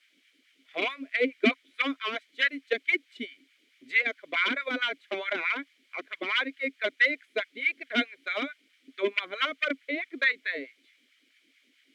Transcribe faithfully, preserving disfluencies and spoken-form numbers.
हम एहि गप सँ आश्चर्यचकित छी जे अखबार वाला छौड़ा अखबार के कतेक सटीक ढंग सँ दोमहला पर फेंक दैत अछि।